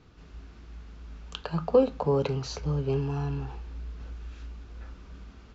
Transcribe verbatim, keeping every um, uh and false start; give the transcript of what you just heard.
какой корень в слове мама